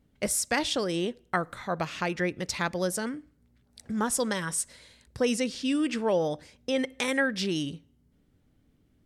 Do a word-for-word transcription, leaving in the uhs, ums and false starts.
especially our carbohydrate metabolism. Muscle mass plays a huge role in energy.